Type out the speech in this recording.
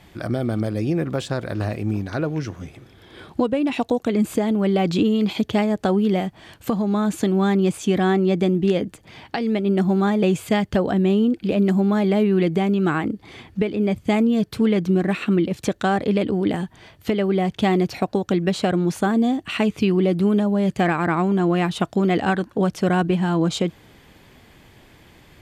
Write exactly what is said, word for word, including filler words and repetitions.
أمام ملايين البشر الهائمين على وجوههم. وبين حقوق الإنسان واللاجئين حكاية طويلة، فهما صنوان يسيران يدا بيد، علما أنهما ليسا توأمين لأنهما لا يولدان معا، بل إن الثانية تولد من رحم الافتقار إلى الأولى، فلولا كانت حقوق البشر مصانة حيث يولدون ويترعرعون ويعشقون الأرض وترابها وشج